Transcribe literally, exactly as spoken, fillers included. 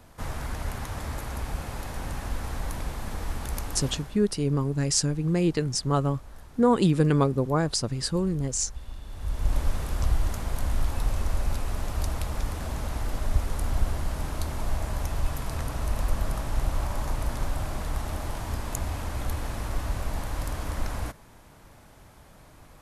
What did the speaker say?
Such a beauty among thy serving maidens, mother, nor even among the wives of his holiness.